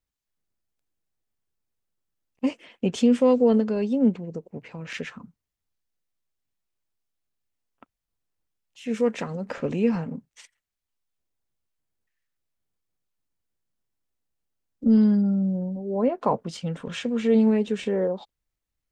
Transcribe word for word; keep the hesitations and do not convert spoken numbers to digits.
哎，你听说过那个印度的股票市场？据说涨得可厉害了。嗯，我也搞不清楚，是不是因为就是